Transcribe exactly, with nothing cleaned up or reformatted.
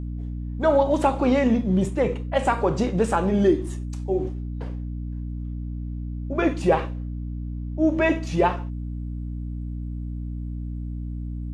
No, what's a mistake? It's a this and late. Oh, ubetia, ubetia.